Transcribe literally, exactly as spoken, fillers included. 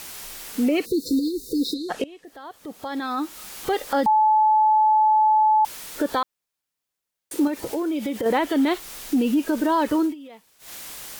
में पिछली तुसा एह किताब तुप्पा ना पर किताब मट होने दे डरै कन्नै मिगी घबराहट होंदी ऐ।